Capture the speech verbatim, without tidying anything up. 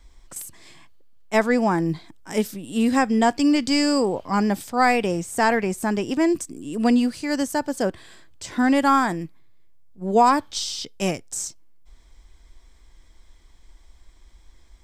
Everyone, if you have nothing to do on a Friday, Saturday, Sunday, even when you hear this episode, turn it on. Watch it.